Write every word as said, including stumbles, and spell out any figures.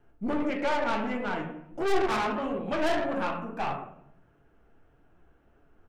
มึงจะแก้งานยังไงกูถามมึงไม่ให้กูถามกูกลับ